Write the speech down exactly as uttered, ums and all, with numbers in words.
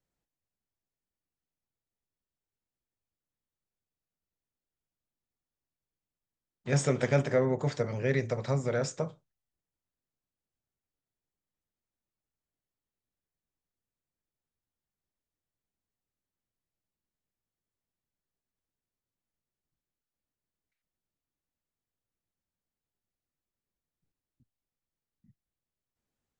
يا اسطى انت اكلت كباب وكفته من غيري؟ انت بتهزر يا اسطى.